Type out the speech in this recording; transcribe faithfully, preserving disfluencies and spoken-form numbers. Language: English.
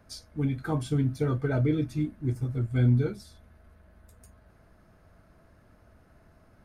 when it comes to interoperability with other vendors.